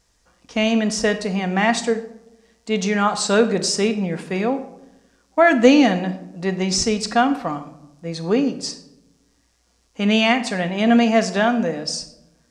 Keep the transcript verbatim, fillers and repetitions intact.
came and said to him, Master, did you not sow good seed in your field? Where then did these seeds come from, these weeds? And he answered, An enemy has done this.